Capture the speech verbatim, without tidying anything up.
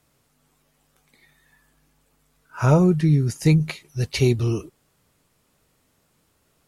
How do you think the table...